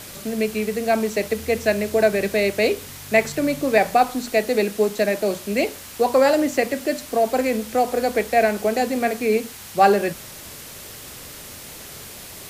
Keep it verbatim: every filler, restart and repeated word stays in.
మీకు ఈ విధంగా మీ సర్టిఫికేట్స్ అన్నీ కూడా వెరిఫై అయిపోయి నెక్స్ట్ మీకు వెబ్ ఆప్షన్స్కి అయితే వెళ్ళిపోవచ్చు అని అయితే వస్తుంది. ఒకవేళ మీ సర్టిఫికేట్స్ ప్రాపర్గా ఇంప్రాపర్గా పెట్టారనుకోండి, అది మనకి వాళ్ళ